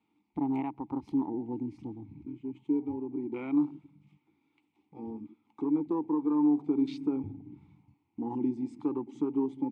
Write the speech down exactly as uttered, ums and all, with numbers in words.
Premiéra poprosím o úvodní slovo. Takže ještě jednou dobrý den. Kromě toho programu, který jste mohli získat dopředu, jsme